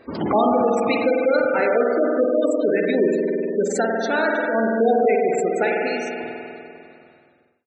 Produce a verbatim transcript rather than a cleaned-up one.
Honorable Speaker, sir, I also propose to reduce the surcharge on cooperative societies